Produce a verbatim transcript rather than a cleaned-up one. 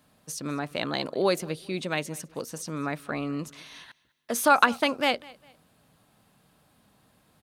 system in my family and always have a huge, amazing support system in my friends. So I think that